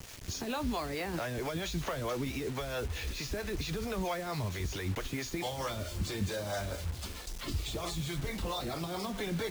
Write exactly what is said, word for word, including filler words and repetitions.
I love Maura, yeah. I know. Well, you know, she's very well. We, well, she said that she doesn't know who I am, obviously, but she has seen. Maura did. Uh, she obviously she was being polite. I'm not. I'm not being a big.